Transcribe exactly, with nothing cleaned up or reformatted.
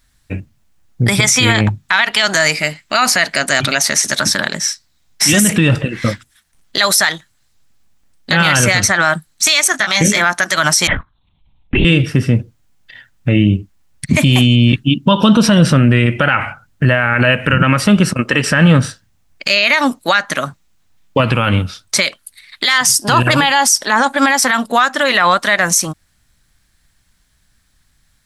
Dije, sí, a Eh, a ver qué onda, dije. Vamos a ver qué onda de relaciones internacionales. ¿Y dónde Sí. estudiaste eso? La USAL, la Ah, lo Universidad de El sé. Salvador. Sí, eso también es, es Sí, bastante conocido. sí, sí, sí. Ahí. ¿Y, y cu- cuántos años son de, pará, la, la de programación que son tres años? Eran cuatro. Cuatro años. Sí. Las dos La, primeras, las dos primeras eran cuatro y la otra eran cinco.